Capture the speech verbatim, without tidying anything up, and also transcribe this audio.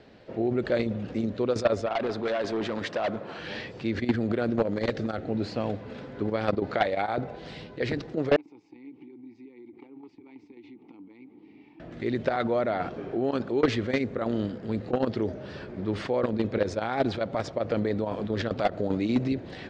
Pública em, em todas as áreas. Goiás hoje é um estado que vive um grande momento na condução do governador Caiado. E a gente conversa sempre, eu dizia a ele, quero você lá em Sergipe também. Ele está agora, hoje vem para um, um encontro do Fórum de Empresários, vai participar também de um, de um jantar com o L I D E.